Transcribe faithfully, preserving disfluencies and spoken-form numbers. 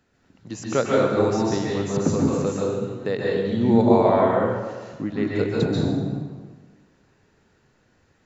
Describe the most famous person that you are related to.